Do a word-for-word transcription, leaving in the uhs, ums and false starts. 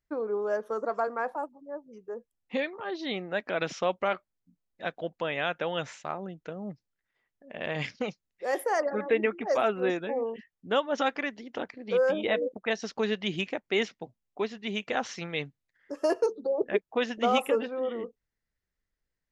Juro, é, foi o trabalho mais fácil da minha vida. Eu imagino, né, cara? Só pra acompanhar até uma sala, então. É, É sério, não era tem nem o isso que mesmo. fazer, né? Tipo, Não, mas eu acredito, eu acredito. E é aham. porque essas coisas de rico é peso, pô. Coisa de rico é assim mesmo. É coisa de rico é Nossa, desse jeito. juro.